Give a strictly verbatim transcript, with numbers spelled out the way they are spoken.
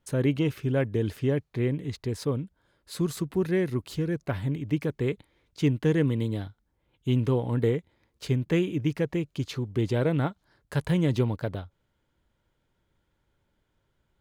ᱥᱟᱹᱨᱤᱜᱮ Philadelphia train station ᱥᱩᱨᱥᱩᱯᱩᱨ ᱨᱮ ᱨᱩᱠᱷᱤᱭᱟᱹ ᱨᱮ ᱛᱟᱦᱮᱱ ᱤᱫᱤ ᱠᱟᱛᱮ ᱪᱤᱱᱛᱟᱹ ᱨᱮ ᱢᱤᱱᱟᱹᱧᱟ ᱾ ᱤᱧ ᱫᱚ ᱚᱸᱰᱮ ᱪᱷᱤᱱᱛᱟᱹᱭ ᱤᱫᱤ ᱠᱟᱛᱮ ᱠᱤᱪᱷᱩ ᱵᱮᱡᱟᱨᱟᱱᱟᱜ ᱠᱟᱛᱷᱟᱧ ᱟᱸᱡᱚᱢ ᱟᱠᱟᱫᱟ ᱾